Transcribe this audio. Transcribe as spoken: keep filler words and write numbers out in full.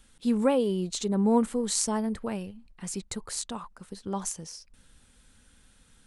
He raged in a mournful, silent way as he took stock of his losses.